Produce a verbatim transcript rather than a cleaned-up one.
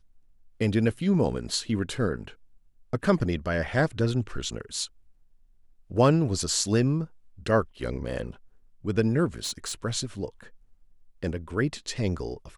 And in a few moments he returned, accompanied by a half-dozen prisoners. One was a slim, dark young man with a nervous, expressive look and a great tangle of